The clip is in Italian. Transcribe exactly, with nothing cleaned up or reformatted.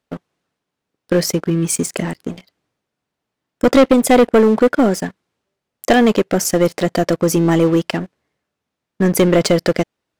proseguì missis Gardiner. Potrei pensare qualunque cosa, tranne che possa aver trattato così male Wickham. Non sembra certo cattivo.